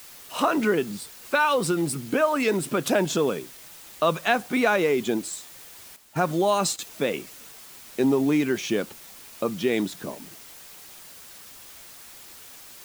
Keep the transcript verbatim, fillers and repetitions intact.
hundreds, thousands, billions potentially of F B I agents have lost faith in the leadership of James Comey.